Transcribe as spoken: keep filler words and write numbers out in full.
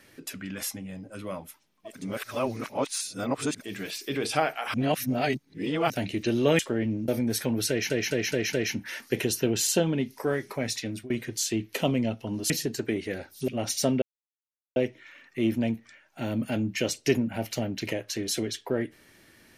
to be listening in as well. Idris, Idris, how, how thank you. Delighted, loving this conversation because there were so many great questions we could see coming up on the. Excited to be here last Sunday evening um, and just didn't have time to get to. So it's great